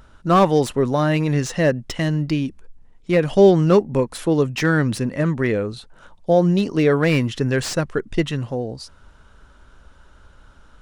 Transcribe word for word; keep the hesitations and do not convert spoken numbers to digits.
Novels were lying in his head ten deep. He had whole notebooks full of germs and embryos, all neatly arranged in their separate pigeonholes.